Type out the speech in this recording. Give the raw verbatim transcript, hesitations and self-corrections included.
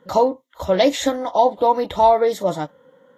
co collection of dormitories was a